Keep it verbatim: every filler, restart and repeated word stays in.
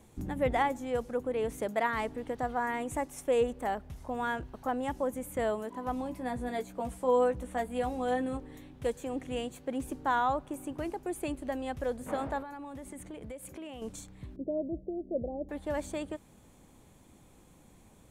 Na verdade, eu procurei o Sebrae porque eu estava insatisfeita com a, com a minha posição. Eu estava muito na zona de conforto, fazia um ano que eu tinha um cliente principal, que cinquenta por cento da minha produção estava na mão desses, desse cliente. Então eu busquei o Sebrae porque eu achei que